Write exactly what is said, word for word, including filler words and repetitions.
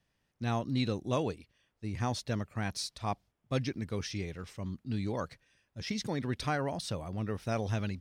Now, Nita Lowey, the House Democrats' top budget negotiator from New York, uh, she's going to retire also. I wonder if that'll have any